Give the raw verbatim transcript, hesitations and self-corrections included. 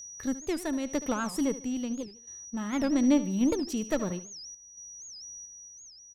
കൃത്യസമയത്ത് ക്ലാസ്സിലെത്തിയില്ലെങ്കിൽ മാഡം എന്നെ വീണ്ടും ചീത്ത പറയും.